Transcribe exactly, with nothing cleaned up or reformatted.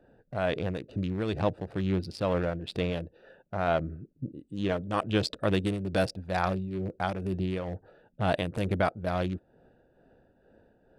uh, and it can be really helpful for you as a seller to understand. Um, you know, not just are they getting the best value out of the deal, uh, and think about value